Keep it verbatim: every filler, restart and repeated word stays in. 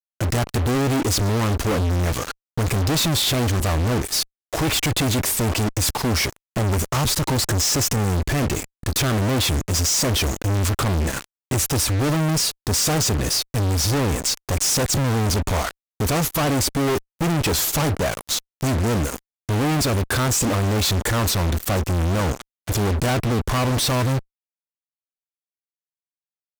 Adaptability is more important than ever. When conditions change without notice, quick strategic thinking is crucial, and with obstacles consistently impending, determination is essential in overcoming them. It's this willingness, decisiveness, and resilience that sets Marines apart. Without fighting spirit, we don't just fight battles, we win them. Marines are the constant our nation counts on to fight the unknown. Through adaptable problem solving,